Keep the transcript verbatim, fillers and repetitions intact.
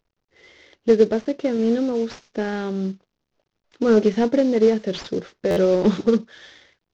Lo que pasa es que a mí no me gusta, mm, bueno, quizá aprendería a hacer surf, pero